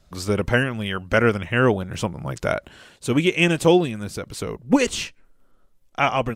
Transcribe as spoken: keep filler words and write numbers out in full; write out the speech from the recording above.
that apparently are better than heroin or something like that. So we get Anatoly in this episode, which I'll bring